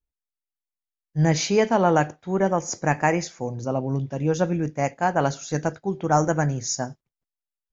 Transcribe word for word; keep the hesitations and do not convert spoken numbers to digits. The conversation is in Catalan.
Naixia de la lectura dels precaris fons de la voluntariosa biblioteca de la Societat Cultural de Benissa.